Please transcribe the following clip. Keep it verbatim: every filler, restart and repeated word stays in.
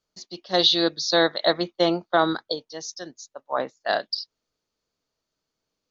It's because you observe everything from a distance, the boy said.